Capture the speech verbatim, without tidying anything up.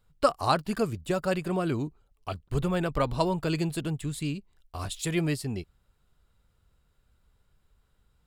కొత్త ఆర్థిక విద్యా కార్యక్రమాలు అద్భుతమైన ప్రభావం కలిగించటం చూసి ఆశ్చర్యం వేసింది.